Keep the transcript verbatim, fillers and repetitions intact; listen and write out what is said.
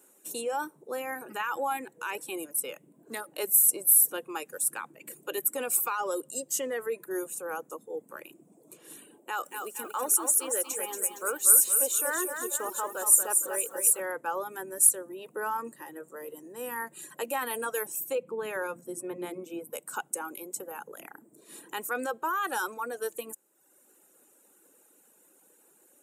Kia layer, that one, I can't even see it. No, it's it's like microscopic, but it's going to follow each and every groove throughout the whole brain. Now, now we can, we can also, also see the transverse, transverse fissure, fissure, which will help us separate the cerebellum and the cerebrum, kind of right in there. Again, another thick layer of these meninges that cut down into that layer. And from the bottom, one of the things